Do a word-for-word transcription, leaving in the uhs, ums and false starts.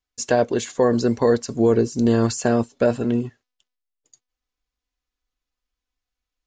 established farms in parts of what is now South Bethany.